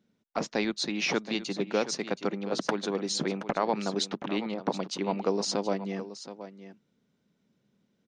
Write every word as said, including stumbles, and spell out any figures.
Остаются еще две делегации, которые не воспользовались своим правом на выступление по мотивам голосования.